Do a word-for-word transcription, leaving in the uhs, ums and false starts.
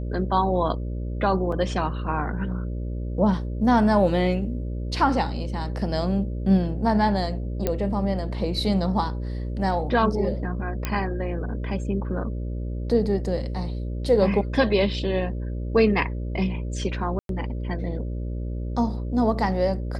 能帮我照顾我的小孩儿。哇，那那我们畅想一下，可能嗯，慢慢的有这方面的培训的话，那我照顾小孩太累了，太辛苦了。对对对，哎，这个工特别是喂奶，哎，起床喂奶太累了。哦，那我感觉